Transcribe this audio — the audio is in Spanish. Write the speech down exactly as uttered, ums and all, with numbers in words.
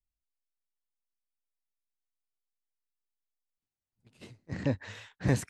Es